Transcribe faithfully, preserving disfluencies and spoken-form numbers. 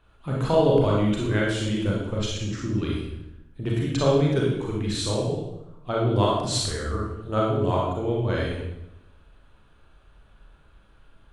I call upon you to answer me that question truly, and if you tell me that it could be so, I will not despair, and I will not go away.